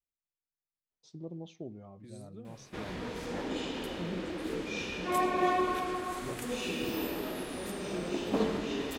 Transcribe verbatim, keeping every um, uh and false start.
Nasılları nasıl oluyor abi Bizde genelde? mi? Nasıl yani?